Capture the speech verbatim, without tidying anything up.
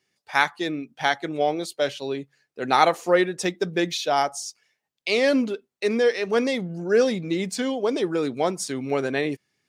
Pack and, Pack and Wong especially. They're not afraid to take the big shots. And in there, when they really need to, when they really want to, more than anything,